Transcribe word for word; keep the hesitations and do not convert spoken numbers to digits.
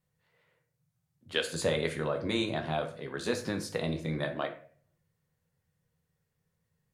Just to say, if you're like me and have a resistance to anything that might